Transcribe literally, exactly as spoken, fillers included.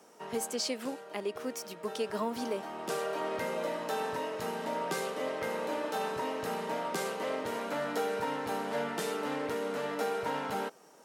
Restez chez vous, à l'écoute du Bouquet Grandvillais.